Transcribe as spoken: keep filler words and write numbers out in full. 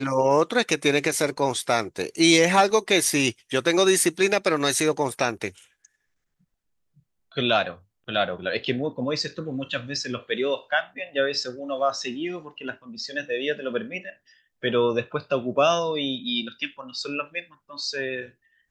Lo otro es que tiene que ser constante. Y es algo que sí, yo tengo disciplina, pero no he sido constante. Claro, claro, claro. Es que mu- como dices tú, pues muchas veces los periodos cambian y a veces uno va seguido porque las condiciones de vida te lo permiten, pero después está ocupado y, y los tiempos no son los mismos, entonces